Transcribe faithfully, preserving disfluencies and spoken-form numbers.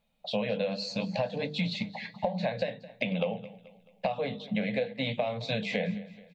所有的食物，它就会聚集。通常在顶楼，它会有一个地方是全